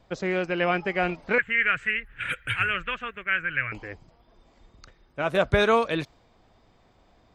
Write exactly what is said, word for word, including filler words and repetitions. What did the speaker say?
Los seguidores del Levante que han recibido así a los dos autocares del Levante. Gracias, Pedro. El